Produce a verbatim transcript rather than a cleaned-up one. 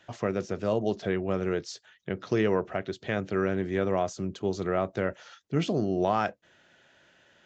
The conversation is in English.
software that's available today, whether it's you know Clio or Practice Panther or any of the other awesome tools that are out there, there's a lot